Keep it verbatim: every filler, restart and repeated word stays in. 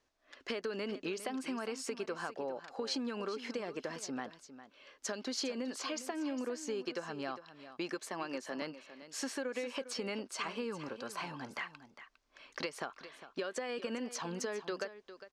배도는 일상생활에 쓰기도 하고 호신용으로 휴대하기도 하지만 전투 시에는 살상용으로 쓰이기도 하며 위급 상황에서는 스스로를 해치는 자해용으로도 사용한다. 그래서 여자에게는 정절도가